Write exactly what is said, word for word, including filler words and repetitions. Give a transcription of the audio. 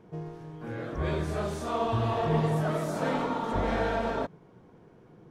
There is a song.